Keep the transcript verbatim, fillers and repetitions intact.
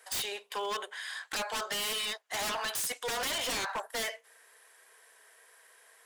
e tudo, para poder realmente se planejar, porque